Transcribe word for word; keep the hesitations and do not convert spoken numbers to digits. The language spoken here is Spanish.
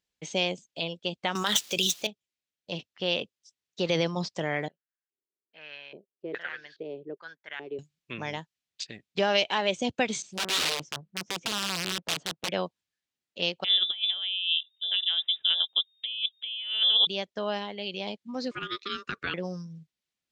veces el que está más triste es que quiere demostrar eh, que realmente es lo contrario, Mm, ¿verdad? sí. Yo a, ve- a veces percibo eso, no sé si a mí me pasa, pero eh, cuando veo ahí, día toda alegría, es como si fuera un,